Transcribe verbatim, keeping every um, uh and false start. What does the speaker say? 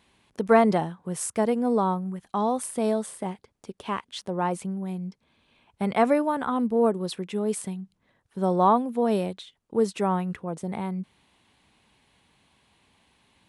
The Brenda was scudding along with all sails set to catch the rising wind, and everyone on board was rejoicing, for the long voyage was drawing towards an end.